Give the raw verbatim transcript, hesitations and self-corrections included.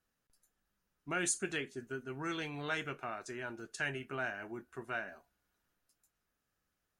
Most predicted that the ruling Labour Party under Tony Blair would prevail.